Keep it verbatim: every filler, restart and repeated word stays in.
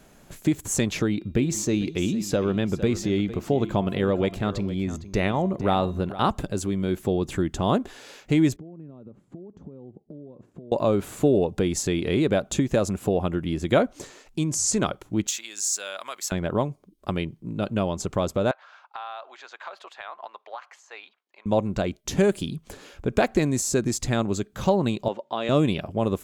fifth century B C E. So remember, B C E, before the Common Era, we're counting years down rather than up as we move forward through time. He was born in either four twelve or four oh four B C E, about two thousand four hundred years ago, in Sinope, which is, uh, I might be saying that wrong. I mean, no, no one's surprised by that, uh, which is a coastal town on the Black Sea in modern-day Turkey. But back then, this uh, this town was a colony of Ionia, one of the